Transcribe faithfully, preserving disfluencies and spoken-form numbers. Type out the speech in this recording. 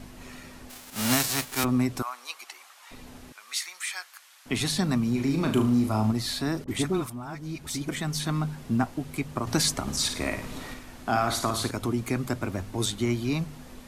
Neřekl mi to nikdy. Myslím však, že se nemýlím, domnívám-li se, že byl v mládí přívržencem nauky protestantské a stal se katolíkem teprve později,